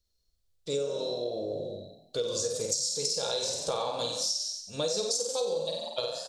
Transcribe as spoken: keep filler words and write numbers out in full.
pelo, pelos efeitos especiais e tal, mas, mas é o que você falou, né?